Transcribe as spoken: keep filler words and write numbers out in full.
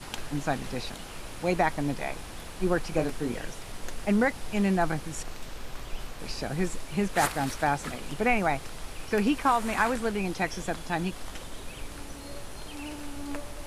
inside Edition, way back in the day. We worked together for years. And Rick, in and of his show, his, his background's fascinating. But anyway, so he called me. I was living in Texas at the time. He